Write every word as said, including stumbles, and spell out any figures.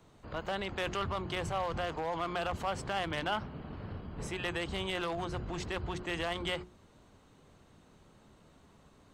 पता नहीं petrol pump कैसा होता है गोवा में, मेरा फर्स्ट टाइम है ना, इसीलिए देखेंगे, लोगों से पूछते पूछते जाएंगे।